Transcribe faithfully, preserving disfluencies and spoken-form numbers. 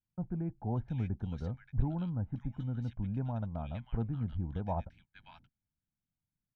ഭ്രൂണത്തിലെ കോശമെടുക്കുന്നത് ഭ്രൂണം നശിപ്പിക്കുന്നതിന് തുല്യമാണെന്നാണ് പ്രതിനിധിയുടെ വാദം.